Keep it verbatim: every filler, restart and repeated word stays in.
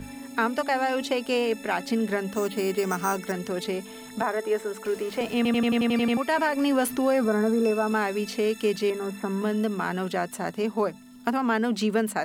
આમ તો કહેવાયું છે કે પ્રાચીન ગ્રંથો છે, જે મહાગ્રંથો છે, ભારતીય સંસ્કૃતિ છે, એમ મોટાભાગની વસ્તુઓ એ વર્ણવી લેવામાં આવી છે કે જેનો સંબંધ માનવજાત સાથે હોય અથવા માનવ જીવન સાથે